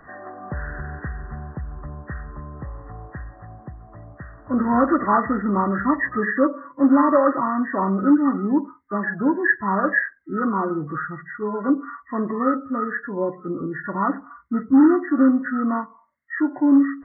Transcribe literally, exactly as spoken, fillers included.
Und heute trage ich in meine Schatzkiste und lade euch ein zu einem Interview, das Doris Palsch, ehemalige Geschäftsführerin von Great Place to Work in Österreich, mit mir zu dem Thema Zukunft